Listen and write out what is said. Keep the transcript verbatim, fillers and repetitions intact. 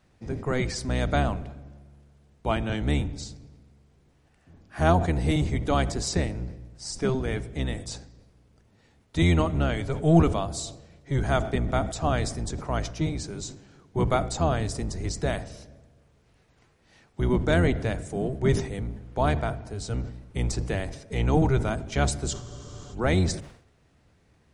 that grace may abound? By no means. How can he who died to sin still live in it? Do you not know that all of us who have been baptized into Christ Jesus were baptized into his death? We were buried, therefore, with him by baptism into death, in order that just as raised